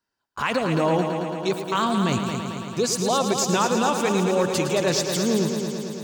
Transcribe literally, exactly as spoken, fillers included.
I don't know if I'll make it. This love, it's not enough anymore to get us through